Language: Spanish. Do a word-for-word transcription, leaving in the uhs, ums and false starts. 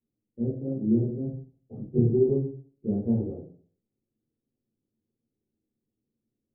Esa mierda, os te juro que acaba.